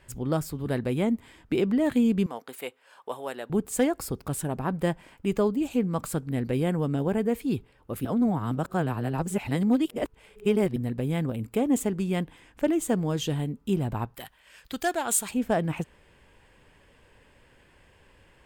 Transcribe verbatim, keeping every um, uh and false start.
حزب الله صدور البيان بإبلاغه بموقفه، وهو لابد سيقصد قصر بعبدة لتوضيح المقصد من البيان وما ورد فيه. وفي أنه قال على العبد حلال مديك إلى أن البيان وإن كان سلبيا فليس موجها إلى بعبدة. تتابع الصحيفة أن